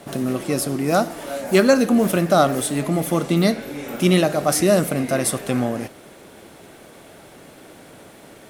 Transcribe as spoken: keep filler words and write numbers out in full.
tecnología de seguridad, y hablar de cómo enfrentarlos y de cómo Fortinet tiene la capacidad de enfrentar esos temores.